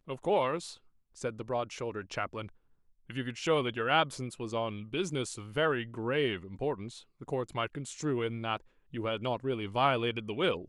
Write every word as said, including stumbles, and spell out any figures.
"Of course," said the broad-shouldered chaplain, "if you could show that your absence was on business of very grave importance, the courts might construe in that you had not really violated the will."